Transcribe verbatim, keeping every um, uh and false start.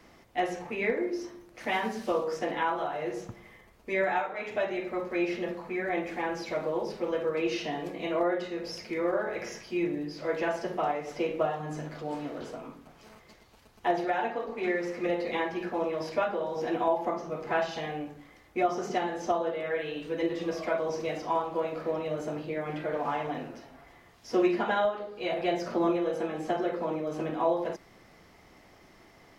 As queers, trans folks, and allies, we are outraged by the appropriation of queer and trans struggles for liberation in order to obscure, excuse, or justify state violence and colonialism. As radical queers committed to anti-colonial struggles and all forms of oppression, we also stand in solidarity with Indigenous struggles against ongoing colonialism here on Turtle Island. So we come out against colonialism and settler colonialism in all of its